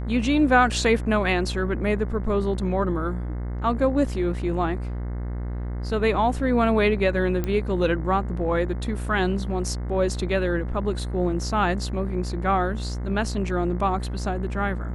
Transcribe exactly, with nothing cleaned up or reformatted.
Eugene vouchsafed no answer, but made the proposal to Mortimer. "I'll go with you if you like." So they all three went away together in the vehicle that had brought the boy, the two friends, once boys together at a public school inside, smoking cigars, the messenger on the box beside the driver.